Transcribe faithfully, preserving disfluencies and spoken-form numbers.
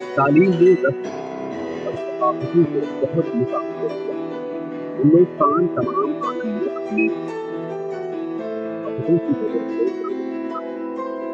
तालीम ने रस्म और सकाफती को बहुत मुताबिक किया। हिंदुस्तान तमाम आलम में अपनी की वजह से